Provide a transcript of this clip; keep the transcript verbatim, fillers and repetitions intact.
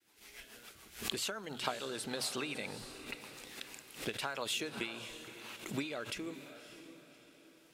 The sermon title is misleading. The title should be, "We Are Too